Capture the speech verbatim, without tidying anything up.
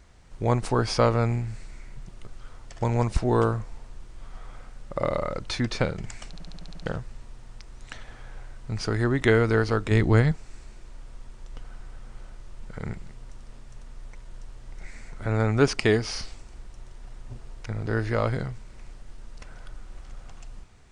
one four seven, one one four, uh, two ten. There. And so here we go. There's our gateway. And, and then in this case, you know, there's Yahoo.